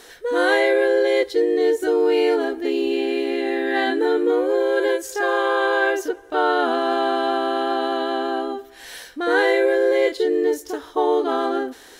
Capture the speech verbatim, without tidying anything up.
My religion is the wheel of the year, and the moon and stars above. My religion is to hold all of